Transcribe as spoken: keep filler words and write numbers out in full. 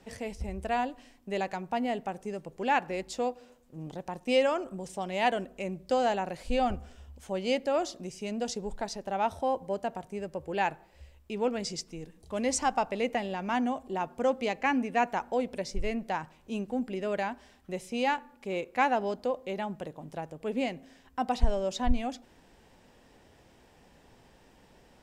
Eje central de la campaña del Partido Popular. De hecho, repartieron, buzonearon en toda la región folletos diciendo: si buscas ese trabajo, vota Partido Popular. Y vuelvo a insistir, con esa papeleta en la mano, la propia candidata, hoy presidenta incumplidora, decía que cada voto era un precontrato. Pues bien, han pasado dos años.